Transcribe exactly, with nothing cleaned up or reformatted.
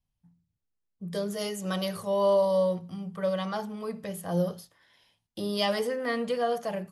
Entonces manejo mm, programas muy pesados y a veces me han llegado hasta